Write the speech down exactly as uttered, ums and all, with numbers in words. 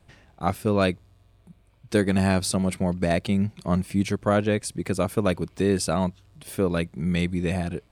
I feel like they're going to have so much more backing on future projects, because I feel like with this, I don't feel like maybe they had